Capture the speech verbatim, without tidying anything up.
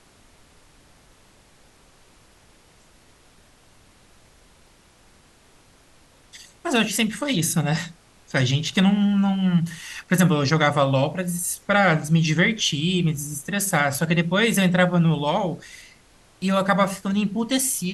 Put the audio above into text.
Mas eu acho que sempre foi isso, né? A gente que não, não... Por exemplo, eu jogava LoL pra, des- pra me divertir, me desestressar. Só que depois eu entrava no LoL e eu acabava ficando emputecido